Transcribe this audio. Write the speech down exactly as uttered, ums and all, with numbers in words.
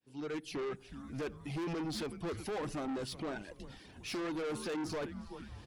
literature that humans have put forth on this planet. Sure, there are things like